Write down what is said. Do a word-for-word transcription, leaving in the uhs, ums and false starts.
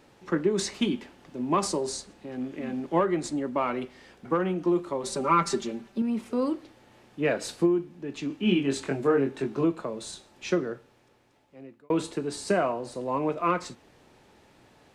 produce heat, the muscles and, and organs in your body burning glucose and oxygen. You mean food? Yes, food that you eat is converted to glucose, sugar, and it goes to the cells along with oxygen.